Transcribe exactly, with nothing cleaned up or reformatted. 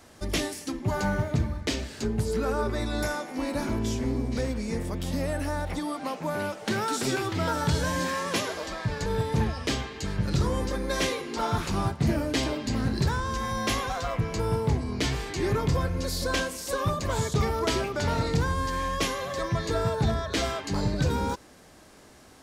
against the world, 'cause love ain't love without you, baby. If I can't have you in my world, 'cause you're my love, illuminate my heart, girl. You're my love moon. You're the one that shines so bright, girl. You're my love, you're my love, love, love, my love.